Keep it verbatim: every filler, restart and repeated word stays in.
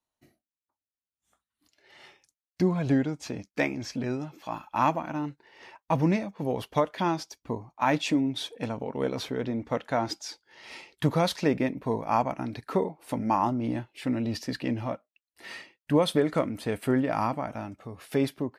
Du har lyttet til dagens leder fra Arbejderen. Abonner på vores podcast på iTunes, eller hvor du ellers hører dine podcasts. Du kan også klikke ind på arbejderen punktum d k for meget mere journalistisk indhold. Du er også velkommen til at følge Arbejderen på Facebook,